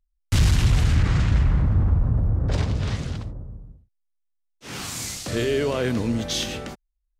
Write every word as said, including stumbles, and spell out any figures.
平和への道。